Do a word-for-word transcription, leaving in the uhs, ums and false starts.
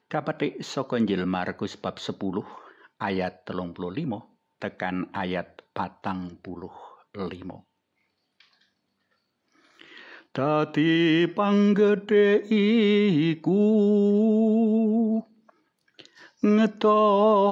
Kapetik saka Injil Markus bab sepuluh ayat telung puluh lima tekan ayat patang puluh lima. Dadi panggedhe iku ngetokake